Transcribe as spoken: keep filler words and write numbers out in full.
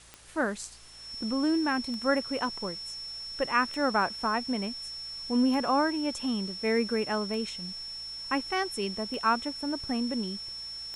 First, the balloon mounted vertically upwards, but after about five minutes, when we had already attained a very great elevation, I fancied that the objects on the plain beneath